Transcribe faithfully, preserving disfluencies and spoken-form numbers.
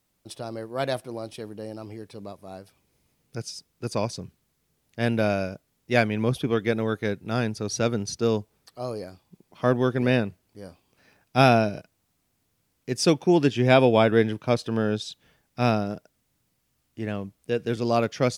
Lunchtime, right after lunch every day, and I'm here till about five. That's that's awesome. And, uh, yeah, I mean, most people are getting to work at nine, so seven still. Oh, yeah. Hard-working man. Yeah. Uh, it's so cool that you have a wide range of customers. Uh, you know, that there's a lot of trust